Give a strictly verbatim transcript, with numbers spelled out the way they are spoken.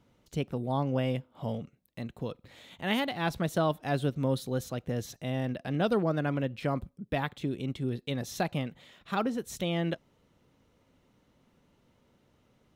take the long way home, end quote. And I had to ask myself, as with most lists like this, and another one that I'm going to jump back to into in a second, how does it stand